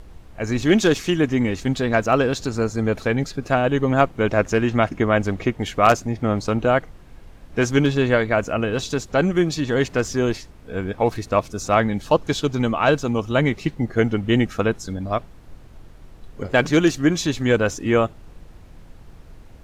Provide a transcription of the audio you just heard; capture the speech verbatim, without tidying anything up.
Also ich wünsche euch viele Dinge. Ich wünsche euch als allererstes, dass ihr mehr Trainingsbeteiligung habt, weil tatsächlich macht gemeinsam Kicken Spaß, nicht nur am Sonntag. Das wünsche ich euch als allererstes. Dann wünsche ich euch, dass ihr euch, äh, hoffe ich darf das sagen, in fortgeschrittenem Alter noch lange kicken könnt und wenig Verletzungen habt. Und natürlich wünsche ich mir, dass ihr